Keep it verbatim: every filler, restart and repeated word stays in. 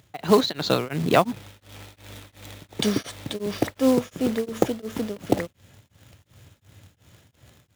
Host-dinosaurien, ja. Doof, doof, doofie, doofie, doofie, doofie, doof.